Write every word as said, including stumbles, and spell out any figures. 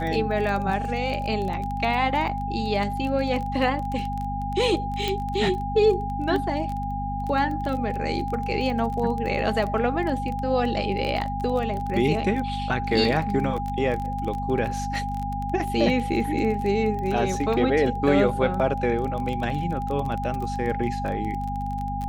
y me lo amarré en la cara y así voy a estar. Y no sé cuánto me reí porque dije, no puedo creer, o sea, por lo menos sí tuvo la idea, tuvo la impresión. ¿Viste? Para que y... veas que uno veía locuras. Sí, sí, sí, sí, sí. Así fue que ve, el tuyo fue parte de uno. Me imagino todos matándose de risa y